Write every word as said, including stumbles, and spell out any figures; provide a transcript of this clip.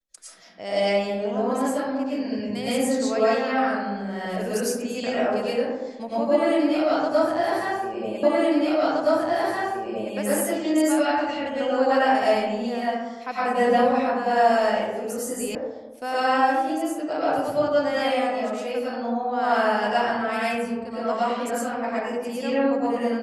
آه، يعني اللي هو مثلا ممكن نازل شوية عن آه، فلوس كتير أو كده، مقابل إن يبقى الضغط أخف يعني. مقابل إن يبقى الضغط أخف يعني. بس في ناس بقى بتحب اللي هو لأ، يعني هي حابة ده وحابة الفلوس الزيادة. ففي ناس بتبقى بقى بتفضل ده يعني، أو شايفة إن هو لأ، أنا عادي ممكن أضحي مثلا بحاجات كتيرة مقابل إن